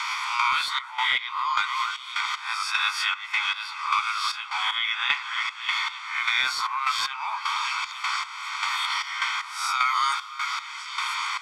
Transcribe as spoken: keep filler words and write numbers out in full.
Obviously Morgan has said anything that isn't one hundred percent Morgan there. Everything else is one hundred percent wrong. So, uh,